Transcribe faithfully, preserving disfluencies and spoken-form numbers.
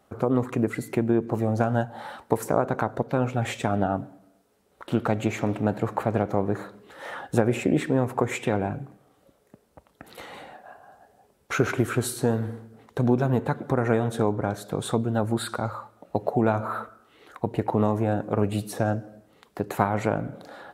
Tonów, kiedy wszystkie były powiązane, powstała taka potężna ściana, kilkadziesiąt metrów kwadratowych. Zawiesiliśmy ją w kościele. Przyszli wszyscy. To był dla mnie tak porażający obraz. Te osoby na wózkach, o kulach, opiekunowie, rodzice, te twarze.